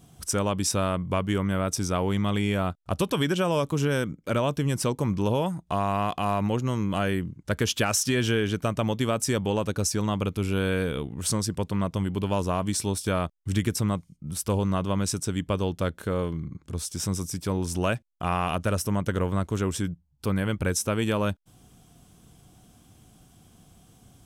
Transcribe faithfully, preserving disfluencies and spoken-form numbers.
chcela by sa babi o mňa viacej zaujímali a, a toto vydržalo akože relatívne celkom dlho a, a možno aj také šťastie, že, že tam tá motivácia bola taká silná, pretože už som si potom na tom vybudoval závislosť a vždy, keď som na, z toho na dva mesiace vypadol, tak proste som sa cítil zle a, a teraz to mám tak rovnako, že už si to neviem predstaviť, ale